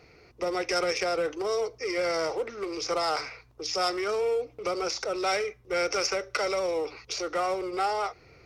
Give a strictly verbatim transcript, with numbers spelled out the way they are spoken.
በመጨረሻ ደግሞ የሁሉም ስራ ፍጻሜው በመስቀል ላይ በተሰቀለው ስጋውና